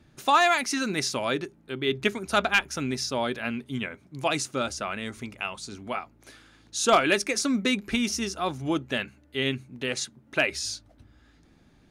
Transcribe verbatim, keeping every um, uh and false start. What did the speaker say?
Fire axes on this side, there'll be a different type of axe on this side, and, you know, vice versa and everything else as well. So, let's get some big pieces of wood then in this place.